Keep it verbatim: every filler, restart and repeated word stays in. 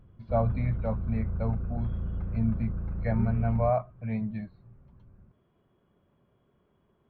southeast of Lake Taupo in the Kaimanawa Ranges.